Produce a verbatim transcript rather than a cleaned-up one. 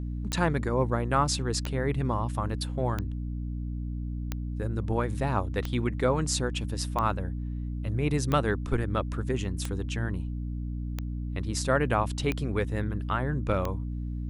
Time ago, a rhinoceros carried him off on its horn. Then the boy vowed that he would go in search of his father and made his mother put him up provisions for the journey. And he started off taking with him an iron bow